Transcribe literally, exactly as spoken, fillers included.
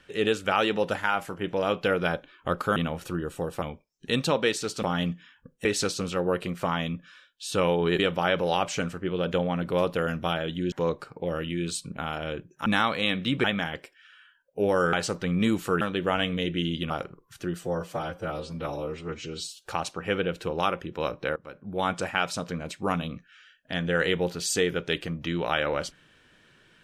it is valuable to have for people out there that are current, you know, three or four, five. Intel-based systems fine. Based systems are working fine. So it'd be a viable option for people that don't want to go out there and buy a used book or a used, uh, now A M D iMac, or buy something new for currently running maybe, you know, three, four, or five thousand dollars, which is cost prohibitive to a lot of people out there, but want to have something that's running and they're able to say that they can do iOS.